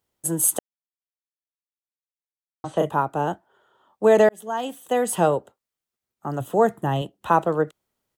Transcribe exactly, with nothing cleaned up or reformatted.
and stuff, said Papa. Where there's life, there's hope. On the fourth night, Papa repeated,